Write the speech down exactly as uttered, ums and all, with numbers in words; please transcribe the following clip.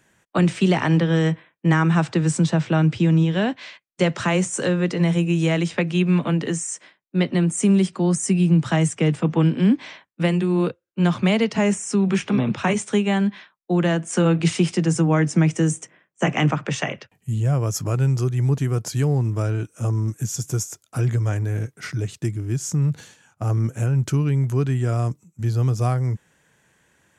und viele andere namhafte Wissenschaftler und Pioniere. Der Preis wird in der Regel jährlich vergeben und ist mit einem ziemlich großzügigen Preisgeld verbunden. Wenn du noch mehr Details zu bestimmten Preisträgern oder zur Geschichte des Awards möchtest, sag einfach Bescheid. Ja, was war denn so die Motivation? Weil ähm, ist es das allgemeine schlechte Gewissen? Ähm, Alan Turing wurde ja, wie soll man sagen,